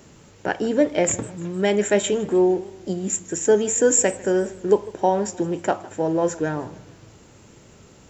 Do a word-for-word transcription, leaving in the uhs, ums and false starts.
but even as manufacturing growth eased the services sector looked poised to make up for lost ground